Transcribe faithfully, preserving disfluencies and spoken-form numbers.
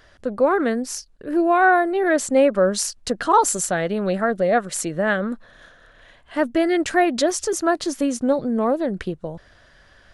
The Gormans, who are our nearest neighbors to Call Society, and we hardly ever see them, have been in trade just as much as these Milton Northern people.